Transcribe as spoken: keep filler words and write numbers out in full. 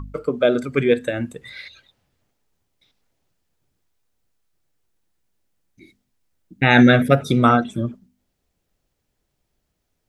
Troppo bello, troppo divertente. Eh, ma infatti immagino.